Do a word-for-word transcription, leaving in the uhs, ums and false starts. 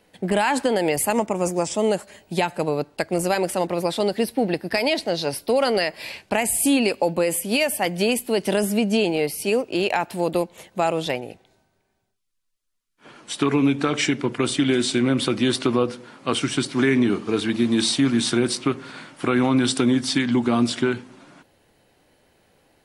гражданами самопровозглашенных, якобы вот так называемых самопровозглашенных республик. И, конечно же, стороны просили ОБСЕ содействовать разведению сил и отводу вооружений. Стороны также попросили СММ содействовать осуществлению разведения сил и средств в районе станицы Люганская